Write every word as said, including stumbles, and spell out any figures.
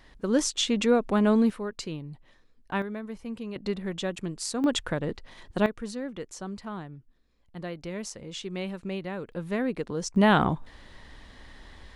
The list she drew up when only fourteen. I remember thinking it did her judgment so much credit that I preserved it some time, and I dare say she may have made out a very good list now.